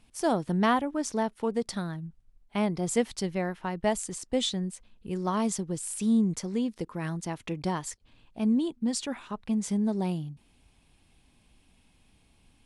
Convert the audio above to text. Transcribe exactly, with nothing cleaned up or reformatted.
So the matter was left for the time, and as if to verify Beth's suspicions, Eliza was seen to leave the grounds after dusk and meet Mister Hopkins in the lane.